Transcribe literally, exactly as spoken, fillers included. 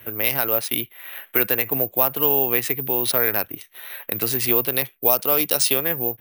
al mes, algo así, pero tenés como cuatro veces que puedes usar gratis. Entonces, si vos tenés cuatro habitaciones, vos